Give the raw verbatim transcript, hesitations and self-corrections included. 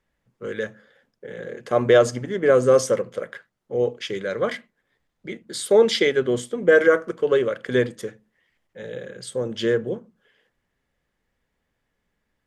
Böyle e, tam beyaz gibi değil, biraz daha sarımtırak. O şeyler var. Bir son şeyde dostum berraklık olayı var. Clarity. E, son C bu.